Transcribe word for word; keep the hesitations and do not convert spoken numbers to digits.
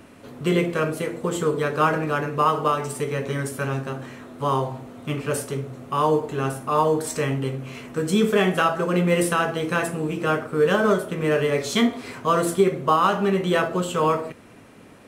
दिल एकदम से खुश हो गया। गार्डन गार्डन बाग बाग जिसे कहते हैं उस तरह का। Wow, interesting, out class, outstanding. तो जी फ्रेंड्स, आप लोगों ने मेरे साथ देखा इस मूवी का ट्रेलर और उस पर मेरा रिएक्शन, और उसके बाद मैंने दिया आपको शॉर्ट